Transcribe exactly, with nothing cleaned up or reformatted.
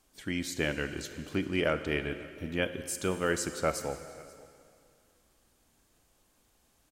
three standard is completely outdated, and yet it's still very successful.